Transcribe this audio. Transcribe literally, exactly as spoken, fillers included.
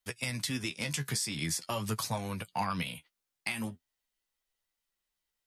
into the intricacies of the cloned army and